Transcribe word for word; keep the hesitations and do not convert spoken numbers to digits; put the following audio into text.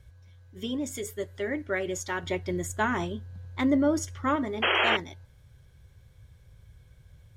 Venus is the third brightest object in the sky and the most prominent planet.